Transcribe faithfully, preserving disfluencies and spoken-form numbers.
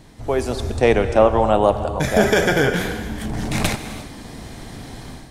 Poisonous potato, tell everyone I love them, okay?